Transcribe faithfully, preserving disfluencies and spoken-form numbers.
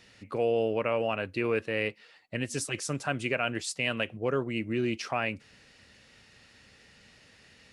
goal? What do I want to do with it? And it's just like, sometimes you got to understand, like, what are we really trying